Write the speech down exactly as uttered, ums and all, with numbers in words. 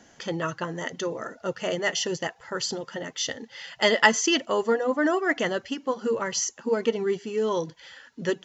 can knock on that door, okay? And that shows that personal connection. And I see it over and over and over again, the people who are who are getting revealed the